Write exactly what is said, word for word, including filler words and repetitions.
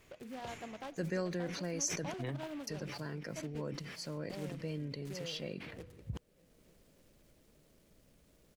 The builder placed the yeah. to the plank of wood so it would bend into shape.